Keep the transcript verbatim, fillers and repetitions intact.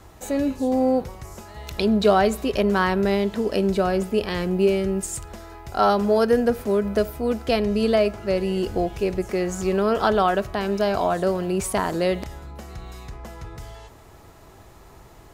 person who enjoys the environment, who enjoys the ambience uh, more than the food. The food can be like very okay, because you know a lot of times I order only salad.